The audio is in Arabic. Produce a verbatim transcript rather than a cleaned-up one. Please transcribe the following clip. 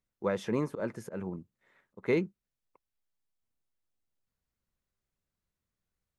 وعشرين سؤال تسألهوني. اوكي